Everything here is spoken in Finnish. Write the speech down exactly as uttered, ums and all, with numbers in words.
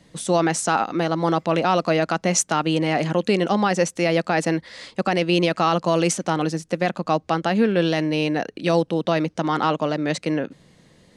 Suomessa meillä on monopoli Alko, joka testaa viinejä ihan rutiininomaisesti ja jokaisen, jokainen viini, joka Alkoon listataan, oli se sitten verkkokauppaan tai hyllylle, niin joutuu toimittamaan Alkolle myöskin